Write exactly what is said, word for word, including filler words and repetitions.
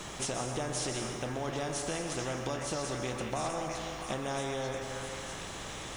on density. The more dense things, the red blood cells will be at the bottom, and now you're